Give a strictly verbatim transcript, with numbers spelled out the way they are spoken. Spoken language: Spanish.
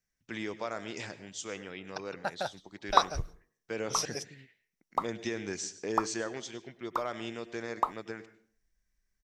Plío para mí un sueño y no duerme, eso es un poquito irónico, pero me entiendes, eh, sería un sueño cumplido para mí no tener, no tener